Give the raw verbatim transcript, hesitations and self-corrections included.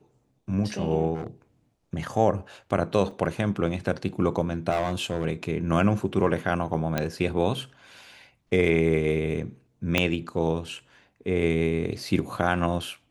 Sí, mucho mejor para todos. Por ejemplo, en este artículo comentaban sobre que no en un futuro lejano, como me decías vos, eh, médicos, eh, cirujanos.